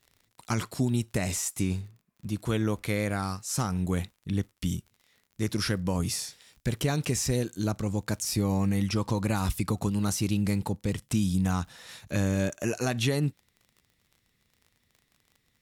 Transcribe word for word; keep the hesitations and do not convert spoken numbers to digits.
alcuni testi di quello che era Sangue, l'E P dei Truce Boys. Perché anche se la provocazione, il gioco grafico con una siringa in copertina, eh, la, la gente